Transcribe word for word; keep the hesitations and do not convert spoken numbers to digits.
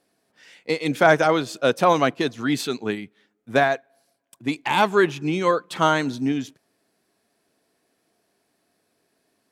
In fact, I was uh, telling my kids recently that the average New York Times news